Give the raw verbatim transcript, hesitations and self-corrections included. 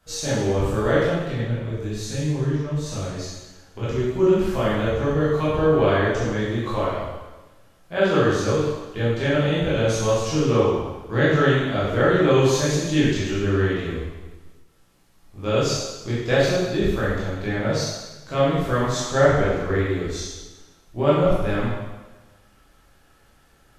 Sample of a right antenna with the same original size, but we couldn't find a proper copper wire to make the coil. As a result, the antenna impedance was too low, rendering a very low sensitivity to the radio. Thus, we tested different antennas coming from scrapped radios. One of them